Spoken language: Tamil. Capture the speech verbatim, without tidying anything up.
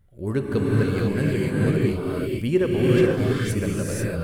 ஒழுக்கம் முதலிய குணங்களில் வீர பௌருஷத்தில் சிறந்தவர்.